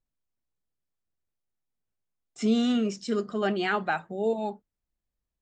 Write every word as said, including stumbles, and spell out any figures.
Sim, estilo colonial, barroco.